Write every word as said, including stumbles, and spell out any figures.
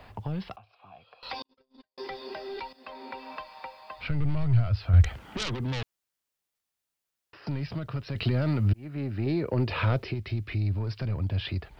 Rolf Asfalk. Schönen guten Morgen, Herr Asfalk. Ja, guten Morgen. Zunächst mal kurz erklären, W W W und H T T P, wo ist da der Unterschied?